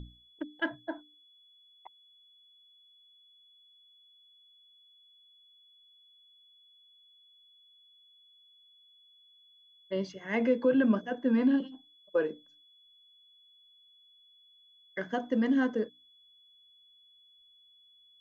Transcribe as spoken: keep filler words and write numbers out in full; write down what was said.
ماشي، حاجة كل ما خدت منها كبرت. أخدت منها ت...